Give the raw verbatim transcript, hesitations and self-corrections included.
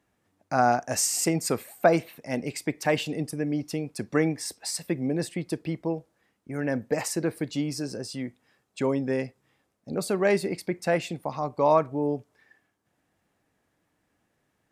uh, a sense of faith and expectation into the meeting, to bring specific ministry to people. You're an ambassador for Jesus as you join there. And also raise your expectation for how God will